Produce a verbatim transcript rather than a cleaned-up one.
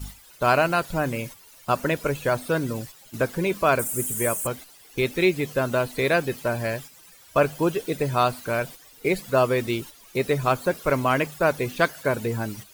ਤਾਰਾਨਾਥਾ ਨੇ ਆਪਣੇ ਪ੍ਰਸ਼ਾਸਨ ਨੂੰ ਦੱਖਣੀ ਭਾਰਤ ਵਿੱਚ ਵਿਆਪਕ ਖੇਤਰੀ ਜਿੱਤਾਂ ਦਾ ਸਿਹਰਾ ਦਿੱਤਾ ਹੈ, ਪਰ ਕੁਝ ਇਤਿਹਾਸਕਾਰ ਇਸ ਦਾਅਵੇ ਦੀ ਇਤਿਹਾਸਕ ਪ੍ਰਮਾਣਿਕਤਾ 'ਤੇ ਸ਼ੱਕ ਕਰਦੇ ਹਨ।